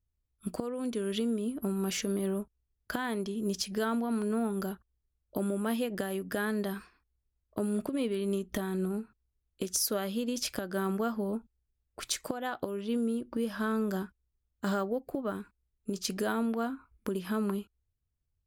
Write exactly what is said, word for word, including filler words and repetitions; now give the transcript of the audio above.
nk'orundi rurimi omu mashomero kandi nikigambwa munonga omu mahega ga Uganda. Omu nkumi ibiri n'itaano Ekiswahili kikagambwaho kukikora orurimi rw'ihanga ahabw'okuba nikigambwa buri hamwe.